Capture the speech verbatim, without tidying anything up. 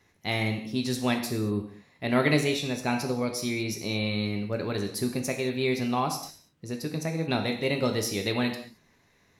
and he just went to an organization that's gone to the World Series in what what is it, two consecutive years and lost? Is it two consecutive? No, they, they didn't go this year. They went